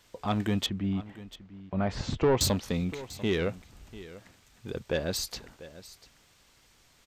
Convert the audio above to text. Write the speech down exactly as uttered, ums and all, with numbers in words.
I'm going to be, when I store something here, the best,